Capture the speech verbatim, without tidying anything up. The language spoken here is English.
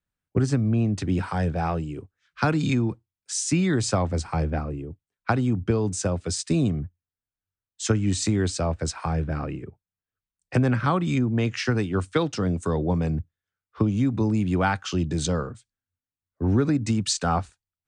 What does it mean to be high value? How do you see yourself as high value? How do you build self-esteem so you see yourself as high value? And then how do you make sure that you're filtering for a woman who you believe you actually deserve? Really deep stuff.